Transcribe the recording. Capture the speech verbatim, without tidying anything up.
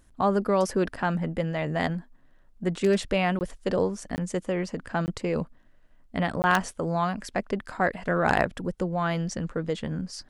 All the girls who had come had been there then. The Jewish band with fiddles and zithers had come too, and at last the long-expected cart had arrived with the wines and provisions.